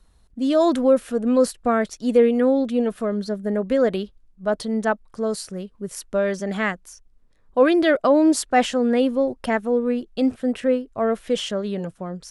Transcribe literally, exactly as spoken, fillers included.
The old were for the most part either in old uniforms of the nobility, buttoned up closely with spurs and hats, or in their own special naval, cavalry, infantry, or official uniforms.